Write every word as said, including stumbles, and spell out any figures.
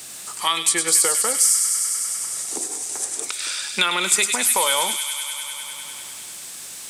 onto the surface. Now I'm going to take my foil